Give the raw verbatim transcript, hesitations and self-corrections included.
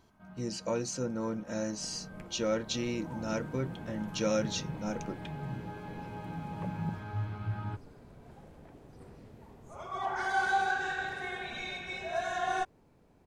He is also known as Georgy Narbut and George Narbut.